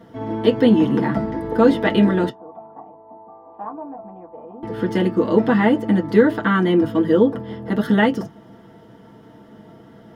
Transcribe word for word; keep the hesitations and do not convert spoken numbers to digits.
Ik ben Julia, coach bij Immerloos Schuldenvrij. Samen met meneer W. vertel ik hoe openheid en het durven aannemen van hulp hebben geleid tot